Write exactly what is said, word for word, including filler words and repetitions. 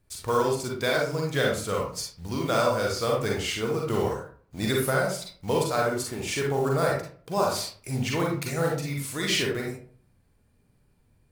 Pearls to dazzling gemstones, Blue Nile has something she'll adore. Need it fast? Most items can ship overnight. Plus, enjoy guaranteed free shipping